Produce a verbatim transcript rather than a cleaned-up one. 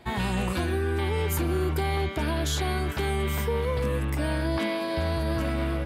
宽容足够把伤痕覆盖。